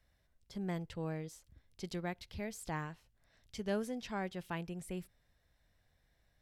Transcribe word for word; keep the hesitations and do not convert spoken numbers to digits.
to mentors, to direct care staff, to those in charge of finding safe